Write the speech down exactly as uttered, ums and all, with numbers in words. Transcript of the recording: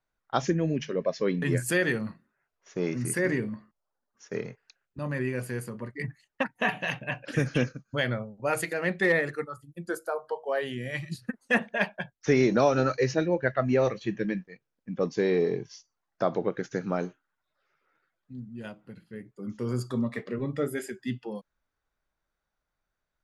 Hace no mucho lo pasó ¿En India. serio? Sí, ¿En sí, sí, serio? sí. No me digas eso, porque bueno, básicamente el conocimiento está un poco ahí, ¿eh? Sí, no, no, no, es algo que ha cambiado recientemente, entonces tampoco es que estés mal. Ya, perfecto. Entonces, como que preguntas de ese tipo.